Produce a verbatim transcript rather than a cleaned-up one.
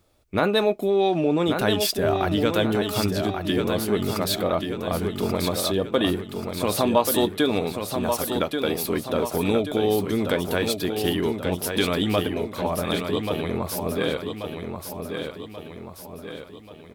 何でもこう物に対してありがたみを感じるっていうのはすごい昔からあると思いますし、やっぱりその三抜走っていうのも稲作だったり、そういったこう農耕文化に対して敬意を持つっていうのは今でも変わらないと思いますので